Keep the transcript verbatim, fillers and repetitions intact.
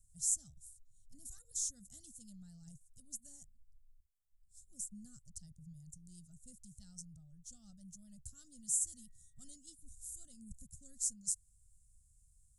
myself. And if I was sure of anything in my life, it was that he was not the type of man to leave a fifty thousand dollars job and join a communist city on an equal footing with the clerks in the